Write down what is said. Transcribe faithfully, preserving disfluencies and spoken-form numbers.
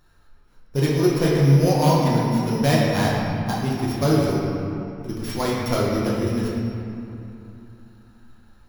that it would have taken more argument than Ben had at his disposal to persuade Toby of his mission.